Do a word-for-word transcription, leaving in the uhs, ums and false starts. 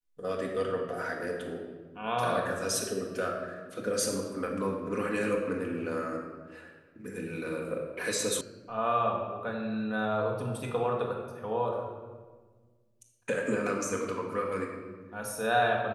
يقعد يجرب بقى حاجات وبتاع، اه. كانت حصته وبتاع. فاكر اصلا لما كنا بنقعد- بنروح نهرب من ال من ال- الحصص. اه، وكان آه، اوضه الموسيقى برضه كانت حوار. لا لا، بس أنا كنت بكرهها دي. بس لا،